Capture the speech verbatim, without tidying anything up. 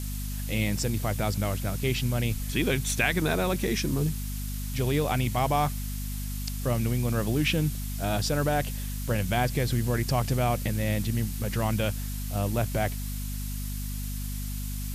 and seventy-five thousand dollars in allocation money. See, they're stacking that allocation money. Jalil Anibaba from New England Revolution, uh, center back. Brandon Vasquez, who we've already talked about, and then Jimmy Madronda, uh, left back.